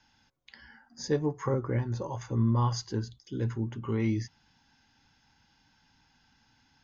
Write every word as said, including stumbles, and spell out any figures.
Several programs offer master's level degrees.